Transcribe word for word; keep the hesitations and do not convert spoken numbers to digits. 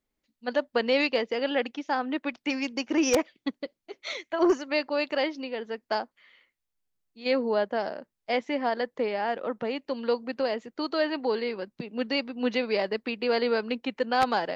मतलब बने भी कैसे, अगर लड़की सामने पिटती हुई दिख रही है तो उसमें कोई क्रश नहीं कर सकता। ये हुआ था। ऐसे हालत थे यार। और भाई तुम लोग भी तो ऐसे, तू तो ऐसे बोले ही मत। पी- मुझे भी मुझे भी याद है पीटी वाली मैम ने कितना मारा